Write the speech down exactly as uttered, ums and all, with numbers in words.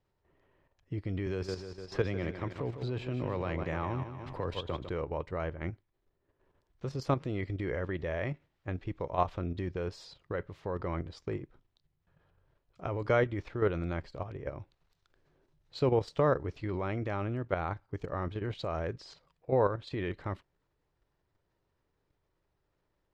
You can do this sitting in a comfortable position or laying down. Of course, don't do it while driving. This is something you can do every day, and people often do this right before going to sleep. I will guide you through it in the next audio. So we'll start with you laying down on your back with your arms at your sides or seated comfortably.